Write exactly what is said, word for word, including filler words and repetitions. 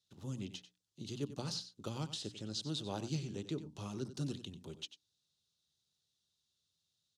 وٲنج ییٚلہِ بس got sections منٛز واریاہہِ لٹہِ بالہٕ دٔنٛدرٕ کِنۍ پٔچ۔